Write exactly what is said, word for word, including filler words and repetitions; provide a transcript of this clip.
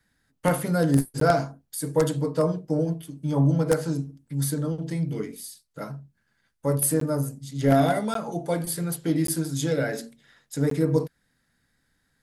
Para finalizar, você pode botar um ponto em alguma dessas que você não tem dois, tá? Pode ser nas de arma ou pode ser nas perícias gerais. Você vai querer botar